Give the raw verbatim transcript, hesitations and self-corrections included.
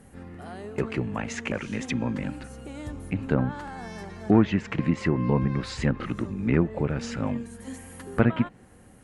É o que eu mais quero neste momento. Então, hoje escrevi seu nome no centro do meu coração, para que